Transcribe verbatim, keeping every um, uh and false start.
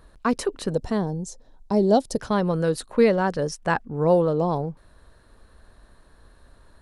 I took to the pans. I love to climb on those queer ladders that roll along.